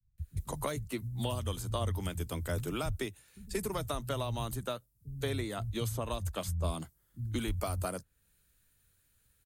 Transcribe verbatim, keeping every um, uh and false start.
kaikki mahdolliset argumentit on käyty läpi. Sitten ruvetaan pelaamaan sitä peliä, jossa ratkaistaan ylipäätään, että